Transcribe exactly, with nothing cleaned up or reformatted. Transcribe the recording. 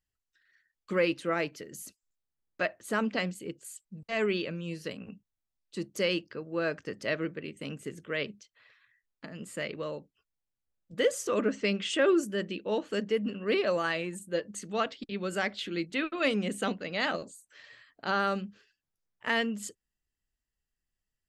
great writers. But sometimes it's very amusing to take a work that everybody thinks is great and say, well, this sort of thing shows that the author didn't realize that what he was actually doing is something else. Um, and